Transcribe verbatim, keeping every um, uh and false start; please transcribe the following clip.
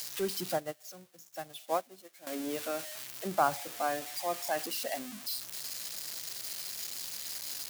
Durch die Verletzung ist seine sportliche Karriere im Basketball vorzeitig beendet.